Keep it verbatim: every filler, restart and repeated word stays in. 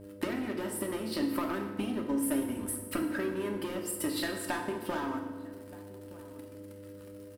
They're your destination for unbeatable savings, from premium gifts to show-stopping flour.